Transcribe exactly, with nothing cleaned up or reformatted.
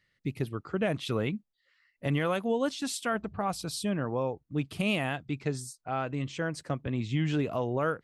because we're credentialing. And you're like, well, let's just start the process sooner. Well, we can't because uh, the insurance companies usually alert